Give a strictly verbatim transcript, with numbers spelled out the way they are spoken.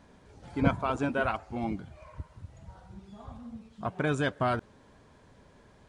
aqui na Fazenda Araponga. A presepada.